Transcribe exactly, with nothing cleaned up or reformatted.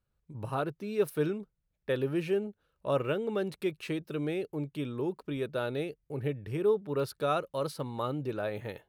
भारतीय film, television और रंगमंच के क्षेत्र में उनकी लोकप्रियता ने उन्हें ढेरों पुरस्कार और सम्मान दिलाए हैं।